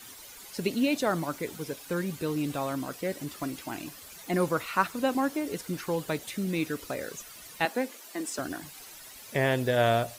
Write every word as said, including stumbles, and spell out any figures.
So the E H R market was a thirty billion dollars market in twenty twenty, and over half of that market is controlled by two major players, Epic and Cerner. And uh,